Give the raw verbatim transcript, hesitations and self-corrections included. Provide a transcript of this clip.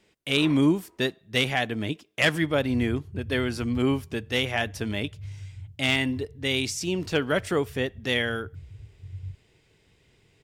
a move that they had to make. Everybody knew that there was a move that they had to make. And they seemed to retrofit their